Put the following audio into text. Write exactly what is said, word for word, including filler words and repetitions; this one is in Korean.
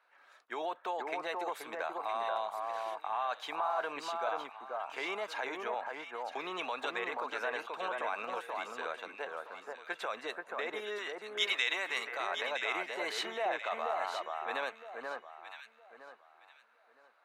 요것도 굉장히 뜨겁습니다. 굉장히 아, 아, 김아름 씨가 개인의 자유죠. 본인이 먼저 내릴 거 계산해서 통을 좀 않는 걸 수도 있어요 하셨는데, 그렇죠. 이제 내릴 미리 내려야 되니까 내가 내릴 때 실례할까봐. 왜냐면 왜냐면